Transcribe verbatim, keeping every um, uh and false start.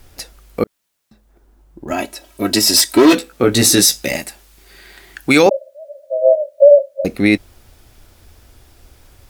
right, or this is good, or this is bad. We all like we